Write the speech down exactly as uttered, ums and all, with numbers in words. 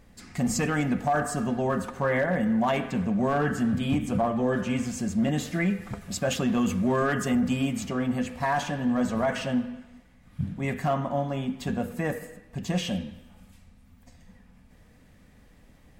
Considering the parts of the Lord's Prayer in light of the words and deeds of our Lord Jesus' ministry, especially those words and deeds during his passion and resurrection, we have come only to the fifth petition.